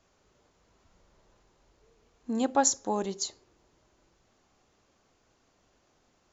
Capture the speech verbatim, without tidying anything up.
не поспорить